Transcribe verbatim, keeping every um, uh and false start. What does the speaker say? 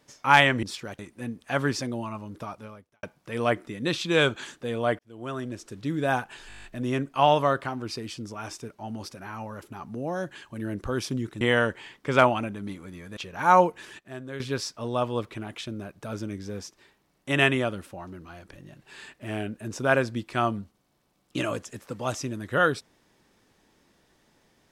I am stretching. And every single one of them thought they're like that. They liked the initiative. They liked the willingness to do that. And the all of our conversations lasted almost an hour, if not more. When you're in person, you can hear, because I wanted to meet with you. They shit out. And there's just a level of connection that doesn't exist in any other form, in my opinion. And and so that has become, you know, it's it's the blessing and the curse.